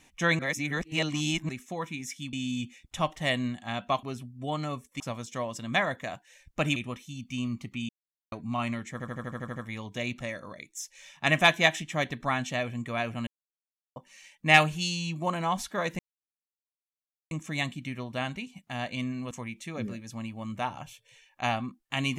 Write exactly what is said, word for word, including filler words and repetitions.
During the early forties, he the top ten, uh, but was one of the box office draws in America. But he made what he deemed to be you know, minor trivial day player rates, and in fact, he actually tried to branch out and go out on it. Now he won an Oscar, I think, for Yankee Doodle Dandy uh, in forty-two, I believe, is when he won that. Um, and he